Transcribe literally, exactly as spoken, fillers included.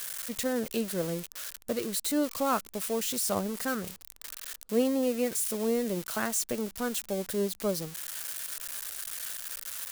She turned eagerly, but it was two o'clock before she saw him coming, leaning against the wind and clasping the punch bowl to his bosom.